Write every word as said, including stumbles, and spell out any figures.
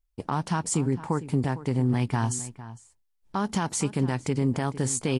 Autopsy report conducted in Lagos. Autopsy conducted in Delta State